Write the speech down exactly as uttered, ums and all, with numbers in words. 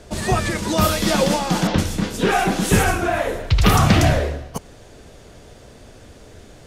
Fucking blood and get wild. Jim Jimmy.